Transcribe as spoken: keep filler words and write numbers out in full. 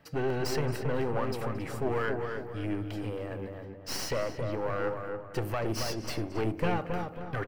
the same familiar ones from before. You can set your device to wake up or